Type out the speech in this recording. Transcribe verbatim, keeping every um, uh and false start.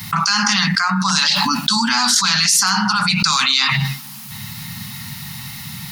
importante en el campo de la escultura fue Alessandro Vittoria.